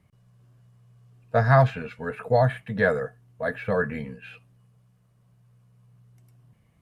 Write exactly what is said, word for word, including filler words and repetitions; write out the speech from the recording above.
The houses were squashed together like sardines.